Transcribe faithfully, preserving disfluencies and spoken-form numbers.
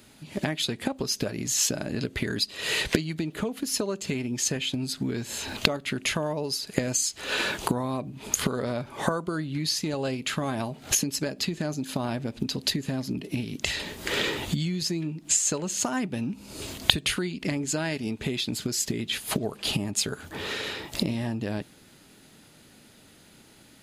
actually a couple of studies, uh, it appears. But you've been co-facilitating sessions with Doctor Charles S. Grob for a Harbor U C L A trial since about two thousand five up until two thousand eight, using psilocybin to treat anxiety in patients with stage four cancer. And uh,